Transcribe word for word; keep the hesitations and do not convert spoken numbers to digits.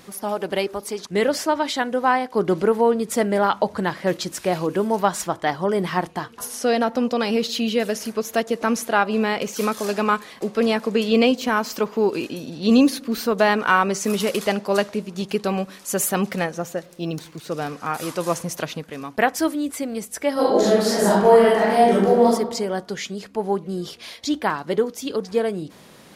Z toho dobrý pocit. Miroslava Šandová jako dobrovolnice myla okna Chelčického domova svatého Linharta. Co je na tomto nejhezčí, že ve své podstatě tam strávíme i s těma kolegama úplně jakoby jiný čas, trochu jiným způsobem a myslím, že i ten kolektiv díky tomu se semkne zase jiným způsobem a je to vlastně strašně prima. Pracovníci městského úřadu se zapojili také do pomoci při letošních povodních, říká vedoucí oddělení